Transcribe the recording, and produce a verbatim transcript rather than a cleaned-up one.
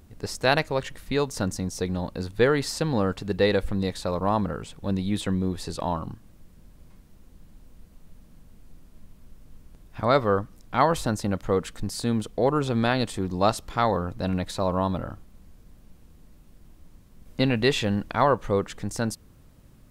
The static electric field sensing signal is very similar to the data from the accelerometers when the user moves his arm. However, our sensing approach consumes orders of magnitude less power than an accelerometer. In addition, our approach can sense